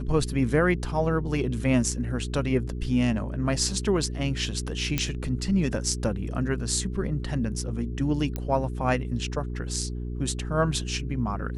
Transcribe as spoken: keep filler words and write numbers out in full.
supposed to be very tolerably advanced in her study of the piano, and my sister was anxious that she should continue that study under the superintendence of a duly qualified instructress, whose terms should be moderate.